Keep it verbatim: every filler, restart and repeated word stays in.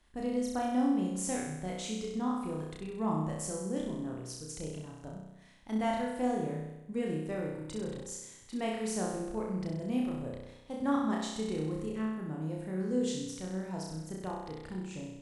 but it is by no means certain that she did not feel it to be wrong that so little notice was taken of them, and that her failure, really very gratuitous, to make herself important in the neighbourhood had not much to do with the acrimony of her allusions to her husband's adopted country.